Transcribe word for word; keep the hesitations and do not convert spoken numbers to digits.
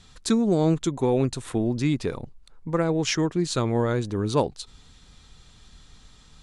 Too long to go into full detail, but I will shortly summarize the results.